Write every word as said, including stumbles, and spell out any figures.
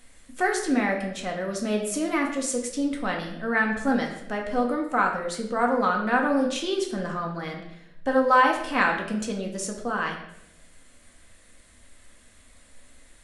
The first American cheddar was made soon after sixteen twenty around Plymouth by Pilgrim Fathers who brought along not only cheese from the homeland, but a live cow to continue the supply.